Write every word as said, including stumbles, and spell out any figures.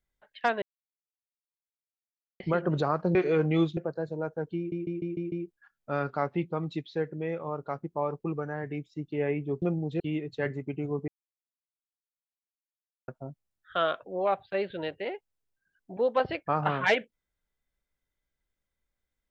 अच्छा नहीं but scene है। जहां तक न्यूज में पता चला था कि अ, काफी कम चिपसेट में और काफी पावरफुल बना है डीप सी के आई, जो कि मुझे चैट जीपीटी को भी पता था। हाँ, वो आप सही सुने थे। वो बस एक हाँ हाँ। हाइप